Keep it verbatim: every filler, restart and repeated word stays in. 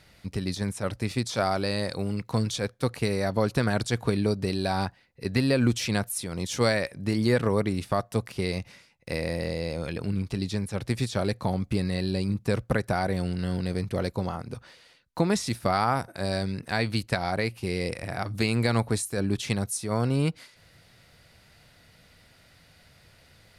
intelligenza artificiale, un concetto che a volte emerge è quello della, delle allucinazioni, cioè degli errori di fatto che eh, un'intelligenza artificiale compie nell'interpretare un, un eventuale comando. Come si fa ehm, a evitare che avvengano queste allucinazioni?